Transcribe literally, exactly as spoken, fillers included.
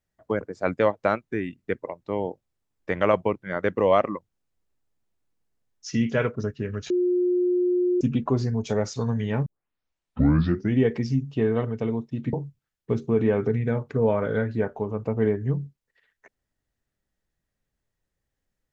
pues resalte bastante y de pronto tenga la oportunidad de probarlo. Sí, claro, pues aquí hay muchos típicos y mucha gastronomía. Pues yo te diría que si quieres realmente algo típico, pues podrías venir a probar el ajiaco santafereño.